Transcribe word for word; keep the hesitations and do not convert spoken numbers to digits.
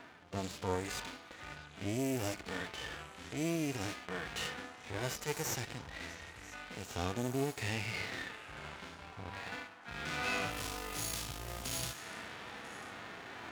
Runs boys. Be like Bert. Be like Bert. Just take a second. It's all gonna be okay. Okay.